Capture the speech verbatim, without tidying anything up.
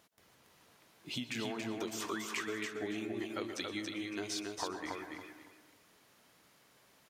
He joined the free trade wing of the Unionist Party.